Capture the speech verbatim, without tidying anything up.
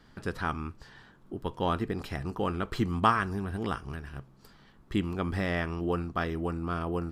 จะทำอุปกรณ์ที่เป็นแขนกลแล้วพิมพ์บ้านขึ้นมาทั้งหลังนะครับพิมพ์กำแพงวนไปวนมาวน